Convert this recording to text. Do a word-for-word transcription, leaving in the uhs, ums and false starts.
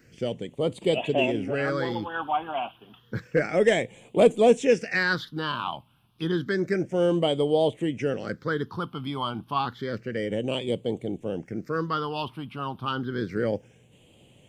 Celtic. Let's get to the and Israeli. I'm well aware why you're asking. Okay, let's let's just ask now. It has been confirmed by the Wall Street Journal. I played a clip of you on Fox yesterday. It had not yet been confirmed. Confirmed by the Wall Street Journal, Times of Israel.